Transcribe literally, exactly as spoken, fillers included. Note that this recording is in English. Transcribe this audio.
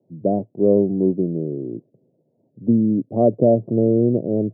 Back Row Movie News. The podcast name and